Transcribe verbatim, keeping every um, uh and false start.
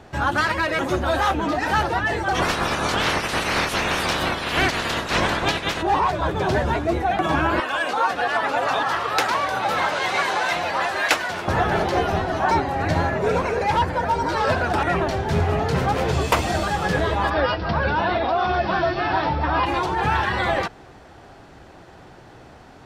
Aadhaar card